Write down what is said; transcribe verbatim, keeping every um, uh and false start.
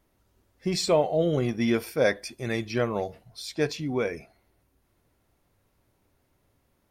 He saw only the effect in a general, sketchy way.